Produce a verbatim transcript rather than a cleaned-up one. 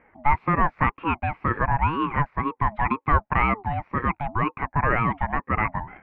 ଦେଶର ଷାଠିଏଟି ସହରରେ ଏହା ସହିତ ଜଡ଼ିତ ପ୍ରାୟ ଦୁଇଶହଟି ବୈଠକର ଆୟୋଜନ କରାଗଲା।